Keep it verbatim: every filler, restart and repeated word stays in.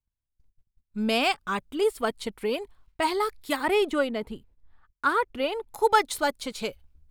મેં આટલી સ્વચ્છ ટ્રેન પહેલાં ક્યારેય જોઈ નથી! આ ટ્રેન ખૂબ જ સ્વચ્છ છે!